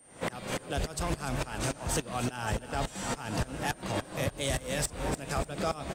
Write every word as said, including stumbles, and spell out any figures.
ครับแล้วก็ช่องทางผ่านทางสื่อออนไลน์นะครับผ่านทางแอปของ เอ ไอ เอส นะครับแล้วก็